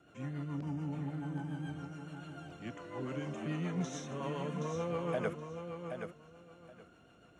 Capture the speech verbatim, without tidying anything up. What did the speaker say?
It wouldn't be in summer. Kind of.